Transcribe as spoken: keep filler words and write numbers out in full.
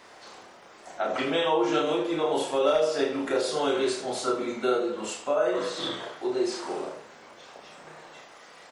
A primeira hoje à noite vamos falar se a educação é responsabilidade dos pais ou da escola.